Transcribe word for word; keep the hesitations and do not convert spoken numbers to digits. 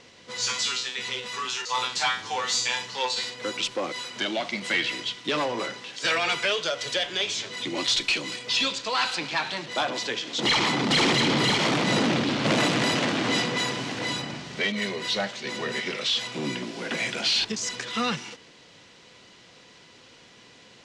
Sensors indicate cruisers on attack course and closing. Kirk to Spock. They're locking phasers. Yellow alert. They're on a build-up to detonation. He wants to kill me. Shields collapsing, Captain. Battle stations. They knew exactly where to hit us. Who knew where to hit us? This gun.